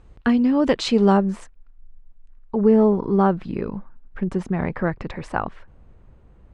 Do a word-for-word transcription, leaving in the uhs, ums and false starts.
I know that she loves... will love you, Princess Mary corrected herself.